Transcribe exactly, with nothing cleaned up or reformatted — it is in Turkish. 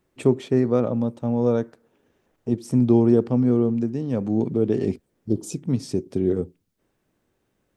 Çok şey var ama tam olarak hepsini doğru yapamıyorum dedin ya, bu böyle ek- eksik mi hissettiriyor?